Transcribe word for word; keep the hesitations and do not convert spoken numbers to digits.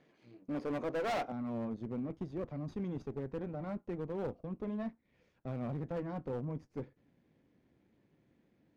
もうその方が、あの、自分の記事を楽しみにしてくれてるんだなっていうことを、本当にね、あの、ありがたいなと思いつつ、